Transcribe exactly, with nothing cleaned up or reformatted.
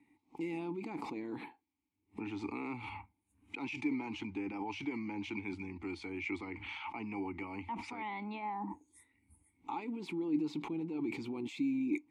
Yeah, we got Claire. Which is, uh... And she didn't mention Daredevil. She didn't mention his name per se. She was like, I know a guy. A friend, like, yeah. I was really disappointed, though, because when she